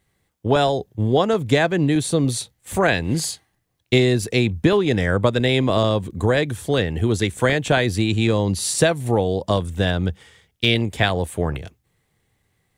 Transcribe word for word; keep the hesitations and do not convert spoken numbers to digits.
Well, one of Gavin Newsom's friends is a billionaire by the name of Greg Flynn, who is a franchisee. He owns several of them in California.